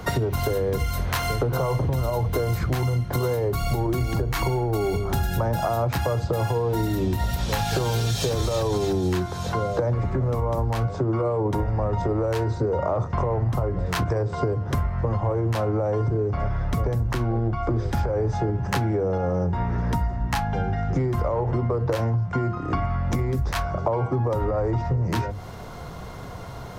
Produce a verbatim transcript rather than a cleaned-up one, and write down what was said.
Rezept. Verkauft nun auch den schwulen Dreck. Wo ist der Po? Mein Arschwasser heult. Schon sehr laut. Deine Stimme war mal zu laut und mal zu leise. Ach komm, halt die Fresse und heul mal leise. Denn du bist scheiße, Krian. Geht auch über dein, geht, geht auch über Leichen. Ich